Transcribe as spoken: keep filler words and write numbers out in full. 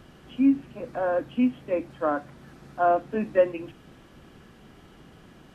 cheese uh, cheesesteak truck, uh, food vending